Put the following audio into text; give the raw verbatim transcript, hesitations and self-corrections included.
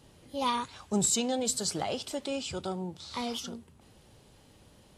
Ja. Und Singen, ist das leicht für dich? Oder? Also,